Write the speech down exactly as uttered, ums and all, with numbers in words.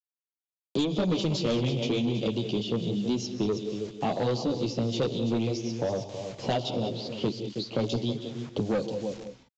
Information sharing, training, education in this field are also essential ingredients for such a strategy to work.